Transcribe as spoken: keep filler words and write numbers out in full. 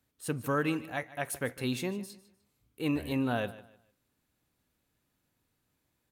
subverting e- expectations in in a